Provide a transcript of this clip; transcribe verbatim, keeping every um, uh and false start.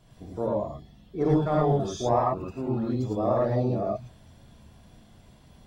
It'll come over the swap or through reeds without hanging up.